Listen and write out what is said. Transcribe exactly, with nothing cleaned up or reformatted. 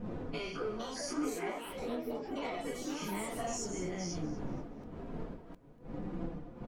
Elle commence sous les actes et conclut à la petite finale face aux États-Unis.